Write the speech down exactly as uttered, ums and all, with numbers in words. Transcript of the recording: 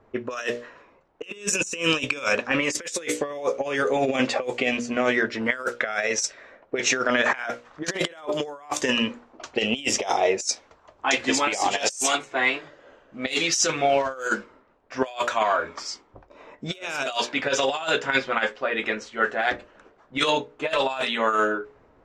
but it is insanely good. I mean, especially for all, all your O one tokens and all your generic guys, which you're gonna have, you're gonna get out more often than these guys. I do want to suggest one thing: maybe some more draw cards. Yeah, spells, because a lot of the times when I've played against your deck, you'll get a lot of your